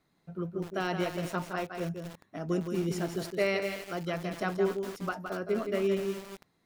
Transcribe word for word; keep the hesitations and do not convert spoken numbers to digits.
puluh putar dia akan sampai ke uh, berhenti di satu step, pelajar akan cabut sebab kalau tengok dari